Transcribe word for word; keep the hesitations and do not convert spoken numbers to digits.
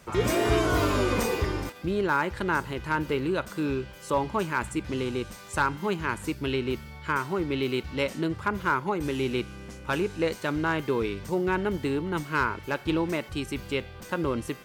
มีหลายขนาดให้ทานได้เลือกคือสองร้อยห้าสิบมิลลิลิตรสามร้อยห้าสิบมิลลิลิตรห้าร้อยมิลลิลิตรและ หนึ่งพันห้าร้อยมิลลิลิตรผลิตและจำหน่ายโดยโรงงานน้ำดื่มน้ำหาดหลักกิโลเมตรที่สิบเจ็ดถนนสิบ